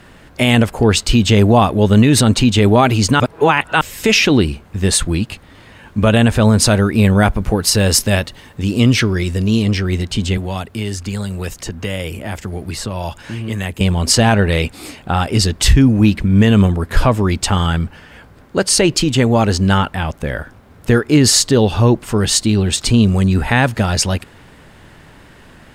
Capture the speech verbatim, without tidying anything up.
And, of course, T J Watt. Well, the news on T J Watt, he's not officially this week, but N F L insider Ian Rappaport says that the injury, the knee injury that T J Watt is dealing with today after what we saw mm-hmm. in that game on Saturday uh, is a two-week minimum recovery time. Let's say T J Watt is not out there. There is still hope for a Steelers team when you have guys like